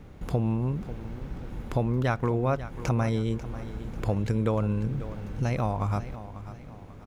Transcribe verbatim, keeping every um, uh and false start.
ผมผมอยากรู้ว่าทำไมผมถึงโดนไล่ออกอะครับ